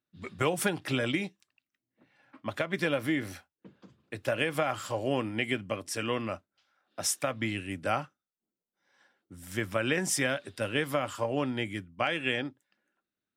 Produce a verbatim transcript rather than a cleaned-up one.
באופן כללי, מכבי תל אביב, את הרבע האחרון נגד ברצלונה, עשתה בירידה, וולנסיה, את הרבע האחרון נגד ביירן,